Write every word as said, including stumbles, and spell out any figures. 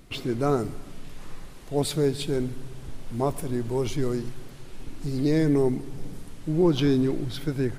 Današnji dan posvećen Materi Božjoj i njenom uvođenju u sveti